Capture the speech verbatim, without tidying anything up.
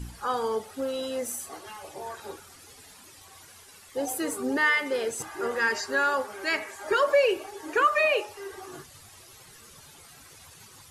Oh, please. This is madness. Oh, gosh, no. Kofi! Kofi!